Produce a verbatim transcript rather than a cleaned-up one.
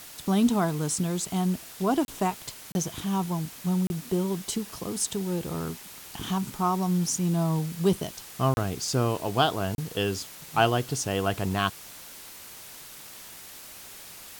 explain to our listeners, and what effect does it have when, when we build too close to it or have problems, you know, with it? All right. So a wetland is, I like to say, like a natural